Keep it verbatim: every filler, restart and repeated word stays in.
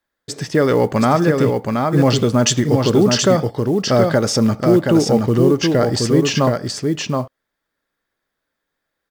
Ste htjeli ovo ponavljati, ovo ponavljati možete označiti oko, možete ručka, označiti oko ručka, kada sam na putu, kada sam oko doručka i slično. I slično.